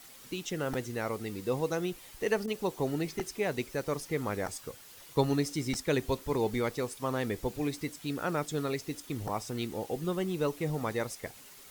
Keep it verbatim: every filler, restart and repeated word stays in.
týčená medzinárodnými dohodami, teda vzniklo komunistické a diktatorské Maďarsko. Komunisti získali podporu obyvateľstva najmä populistickým a nacionalistickým hlásaním o obnovení Veľkého Maďarska.